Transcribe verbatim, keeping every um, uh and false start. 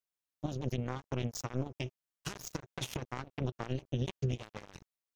उसमें जिन्नात और इंसानों के हर सरकश शैतान के मुताल्लिक लिख दिया गया है।